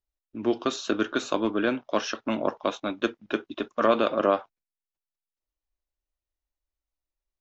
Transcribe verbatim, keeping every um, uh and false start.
Бу кыз себерке сабы белән карчыкның аркасына дөп-дөп итеп ора да ора.